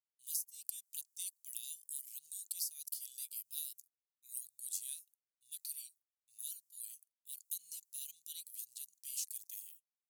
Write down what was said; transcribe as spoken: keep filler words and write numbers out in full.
मस्ती के प्रत्येक पड़ाव और रंगों के साथ खेलने के बाद लोग गुजिया, मठरी, मालपुए और अन्य पारंपरिक व्यंजन पेश करते हैं।